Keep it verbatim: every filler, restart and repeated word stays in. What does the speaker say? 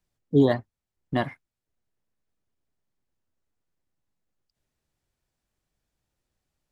Iya, benar.